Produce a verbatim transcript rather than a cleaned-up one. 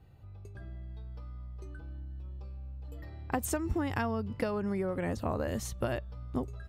At some point I will go and reorganize all this, but oh,